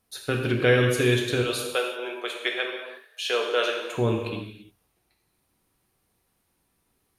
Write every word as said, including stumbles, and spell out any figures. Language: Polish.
swe drgające jeszcze rozpędnym pośpiechem przeobrażeń członki.